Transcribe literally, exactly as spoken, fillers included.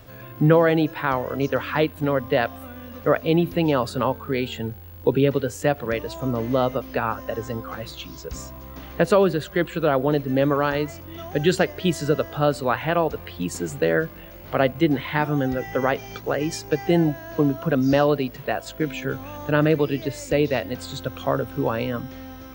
nor any power, neither height nor depth, nor anything else in all creation will be able to separate us from the love of God that is in Christ Jesus. That's always a scripture that I wanted to memorize, but just like pieces of the puzzle, I had all the pieces there, but I didn't have them in the, the right place. But then when we put a melody to that scripture, then I'm able to just say that, and it's just a part of who I am.